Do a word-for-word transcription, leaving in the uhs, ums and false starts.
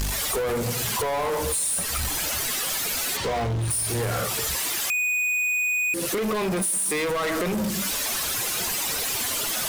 chords from here. Click on the save icon.